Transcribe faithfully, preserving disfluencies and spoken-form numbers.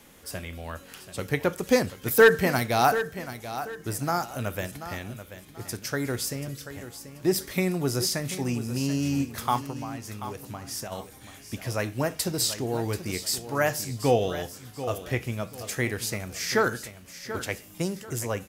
anymore. So I picked up the pin. The third pin I got was not an event pin. It's a Trader Sam's pin. This pin was essentially me compromising with myself because I went to the store with the express goal of picking up the Trader Sam's shirt, which I think is like